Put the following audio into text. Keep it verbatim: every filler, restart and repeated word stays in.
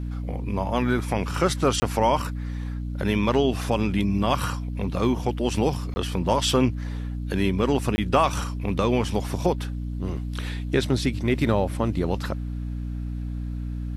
Na aanleiding van gister se vraag, in die middel van die nag, onthou God ons nog, is vandag sin, in die middel van die dag, onthou ons nog vir God. Hmm. Eers musiek net hierna van Dewald Gipp.